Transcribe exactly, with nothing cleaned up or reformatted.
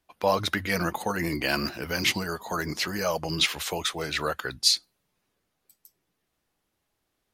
Boggs began recording again, eventually recording three albums for Folkways Records.